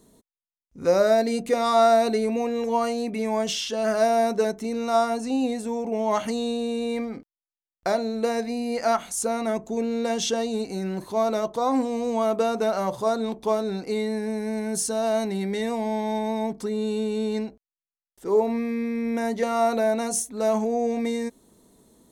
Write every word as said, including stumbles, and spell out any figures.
ذلك عالم الغيب والشهادة العزيز الرحيم الذي أحسن كل شيء خلقه وبدأ خلق الإنسان من طين ثم جعل نسله من